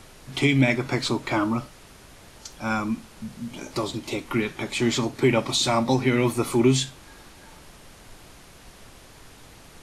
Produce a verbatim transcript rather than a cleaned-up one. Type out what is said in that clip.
two megapixel camera. Um, it doesn't take great pictures. I'll put up a sample here of the photos.